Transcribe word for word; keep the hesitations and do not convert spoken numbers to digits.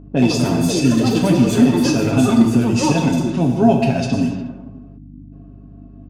Based on Series twenty-three seven thirty-seven, from broadcast on